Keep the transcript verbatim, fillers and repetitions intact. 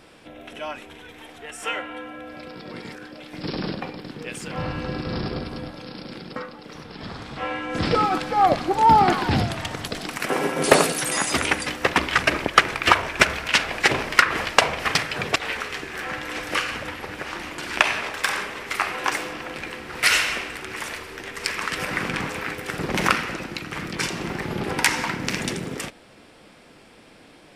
Johnny. Yes, sir. Wait here. Yes, sir. Let's go, let's go! Come on!